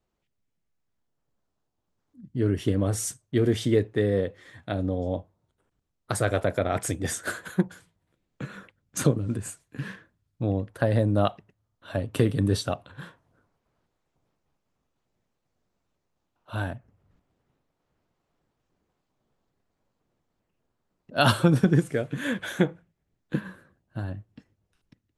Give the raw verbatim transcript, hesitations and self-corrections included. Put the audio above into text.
夜冷えます。夜冷えて、あの、朝方から暑いんです。そうなんです。もう大変な、はい、経験でした。はい。あ、本当ですか？はい。